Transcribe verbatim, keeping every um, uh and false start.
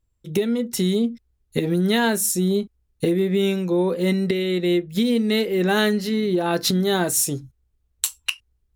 g'emiti, ebinyaatsi, ebibingo, endeere byine erangi ya kinyaatsi.